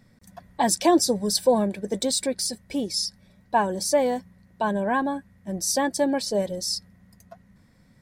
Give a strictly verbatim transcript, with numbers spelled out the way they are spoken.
As council was formed with the districts of peace, Paulicea, Panorama, and Santa Mercedes.